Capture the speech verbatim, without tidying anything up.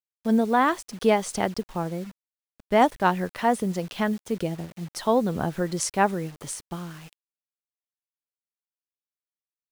When the last guest had departed, Beth got her cousins and Kenneth together and told them of her discovery of the spy.